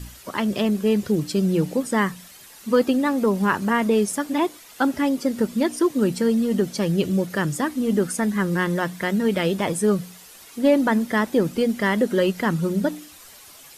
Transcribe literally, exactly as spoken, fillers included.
của anh em game thủ trên nhiều quốc gia. Với tính năng đồ họa ba D sắc nét, âm thanh chân thực nhất giúp người chơi như được trải nghiệm một cảm giác như được săn hàng ngàn loạt cá nơi đáy đại dương. Game bắn cá Tiểu Tiên Cá được lấy cảm hứng bất